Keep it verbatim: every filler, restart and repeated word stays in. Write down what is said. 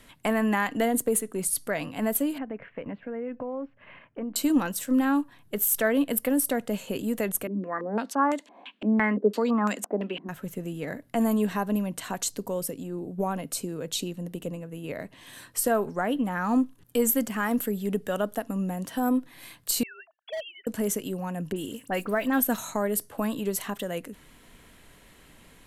And then that then it's basically spring. And let's say you had like fitness related goals. In two months from now, it's starting it's gonna start to hit you that it's getting warmer outside. And before you know it, it's gonna be halfway through the year. And then you haven't even touched the goals that you wanted to achieve in the beginning of the year. So right now is the time for you to build up that momentum to the place that you want to be. Like right now is the hardest point. You just have to like